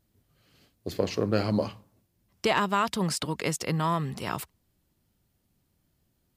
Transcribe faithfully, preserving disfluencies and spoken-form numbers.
Das war schon der Hammer. Der Erwartungsdruck ist enorm, der auf